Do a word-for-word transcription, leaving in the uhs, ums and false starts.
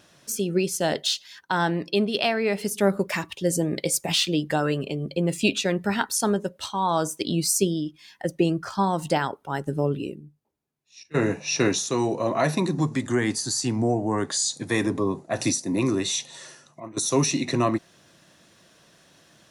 see research um, in the area of historical capitalism, especially going in, in the future, and perhaps some of the paths that you see as being carved out by the volume? Sure, sure. So uh, I think it would be great to see more works available, at least in English, on the socio-economic